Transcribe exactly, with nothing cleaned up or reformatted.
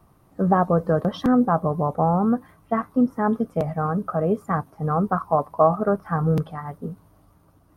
و با داداشم و با بابام رفتیم سمت تهران، کارای ثبت نام و خوابگاه رو تموم کردیم.